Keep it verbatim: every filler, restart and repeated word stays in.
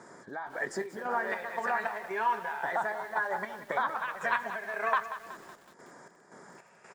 La, sí, sí, la, la, esa, esa es la hedionda, esa es la demente, esa es la mujer de Roche.